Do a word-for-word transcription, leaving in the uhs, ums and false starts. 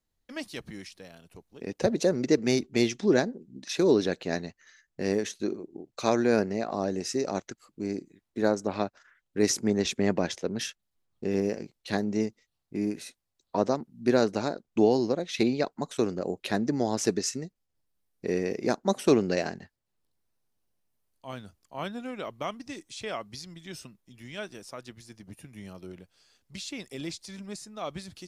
Yemek yapıyor işte yani toplayıp. E, tabii canım bir de me- mecburen şey olacak yani. E, işte Corleone ailesi artık e, biraz daha resmileşmeye başlamış. E, kendi e, adam biraz daha doğal olarak şeyi yapmak zorunda. O kendi muhasebesini e, yapmak zorunda yani. Aynen. Aynen öyle. Ben bir de şey abi bizim biliyorsun dünya sadece bizde değil bütün dünyada öyle. Bir şeyin eleştirilmesinde abi bizim